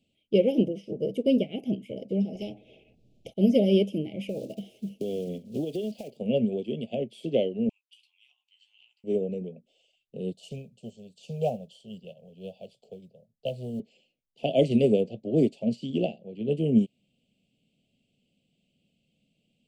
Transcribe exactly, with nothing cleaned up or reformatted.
也是很不舒服的，就跟牙疼似的，就是好像疼起来也挺难受的。对，如果真是太疼了，你我觉得你还是吃点那种没有那种呃轻就是轻量的吃一点，我觉得还是可以的。但是它而且那个它不会长期依赖，我觉得就是你。